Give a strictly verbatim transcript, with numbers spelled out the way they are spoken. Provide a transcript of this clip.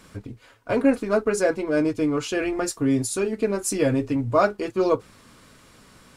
I'm currently not presenting anything or sharing my screen, so you cannot see anything, but it will